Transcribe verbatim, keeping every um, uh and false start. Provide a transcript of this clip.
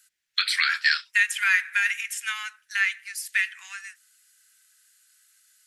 That's right, yeah. That's right, but it's not like you spend all the